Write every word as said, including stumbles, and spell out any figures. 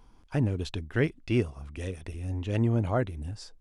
I noticed a great deal of gaiety and genuine heartiness.